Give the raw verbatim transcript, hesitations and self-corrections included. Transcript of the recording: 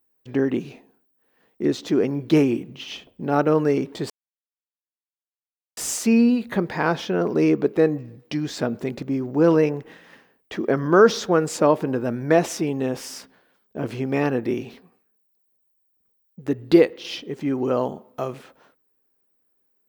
dirty is to engage, not only to see compassionately, but then do something, to be willing to immerse oneself into the messiness of humanity, the ditch, if you will, of